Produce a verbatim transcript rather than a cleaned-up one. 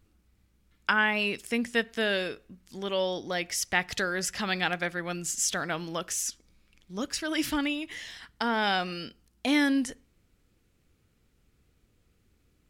I think that the little, like, specters coming out of everyone's sternum looks looks really funny. Um, and